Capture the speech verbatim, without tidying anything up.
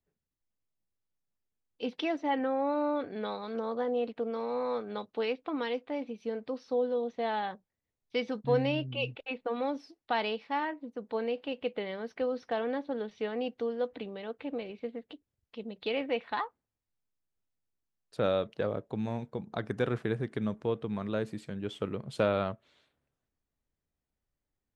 Es que, o sea, no, no, no, Daniel, tú no, no puedes tomar esta decisión tú solo, o sea, se supone que, Mm, que somos pareja, se supone que, que tenemos que buscar una solución y tú lo primero que me dices es que, que me quieres dejar. o sea, ya va, ¿cómo, cómo- a qué te refieres de que no puedo tomar la decisión yo solo? O sea,